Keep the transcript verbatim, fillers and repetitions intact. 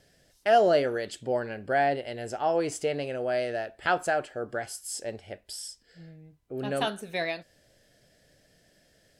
L A rich, born and bred, and is always standing in a way that pouts out her breasts and hips. Mm. That no... sounds very... Un-